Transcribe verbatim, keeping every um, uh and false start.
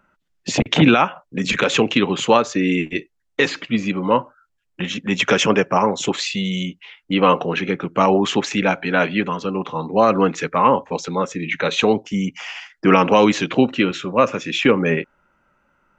Ce qu'il a, l'éducation qu'il reçoit, c'est exclusivement l'éducation des parents, sauf si il va en congé quelque part ou sauf s'il a appelé à vivre dans un autre endroit, loin de ses parents. Forcément, c'est l'éducation qui, de l'endroit où il se trouve, qu'il recevra, ça c'est sûr, mais